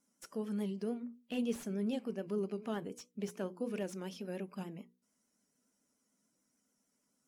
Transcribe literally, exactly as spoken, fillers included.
Скованный льдом, Эдисону некуда было бы падать, бестолково размахивая руками.